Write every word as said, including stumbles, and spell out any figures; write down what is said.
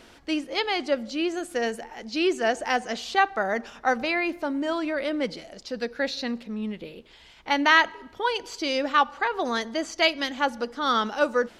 These images of Jesus's, Jesus as a shepherd are very familiar images to the Christian community. And that points to how prevalent this statement has become over